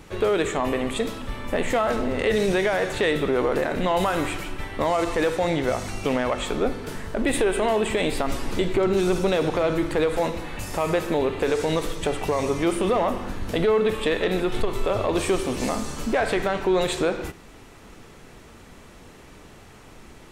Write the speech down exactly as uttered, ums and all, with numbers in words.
Öyle şu an benim için. Yani şu an elimde gayet şey duruyor böyle yani normalmiş. Normal bir telefon gibi artık durmaya başladı. Bir süre sonra alışıyor insan. İlk gördüğünüzde bu ne, bu kadar büyük telefon, tablet mi olur, telefonu nasıl tutacağız kulağımızda diyorsunuz ama gördükçe elinizde tuta tuta alışıyorsunuz buna. Gerçekten kullanışlı.